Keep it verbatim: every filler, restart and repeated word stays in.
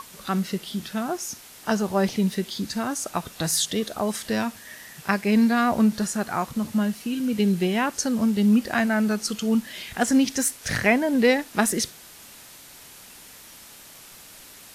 Programm für Kitas, also Reuchlin für Kitas, auch das steht auf der Agenda und das hat auch nochmal viel mit den Werten und dem Miteinander zu tun. Also nicht das Trennende, was ist